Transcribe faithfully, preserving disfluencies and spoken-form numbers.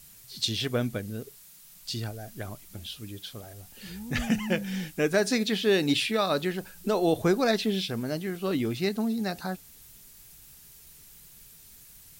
几十本本子记下来，然后一本书就出来了。嗯、那在这个就是你需要，就是那我回过来就是什么呢？就是说有些东西呢，它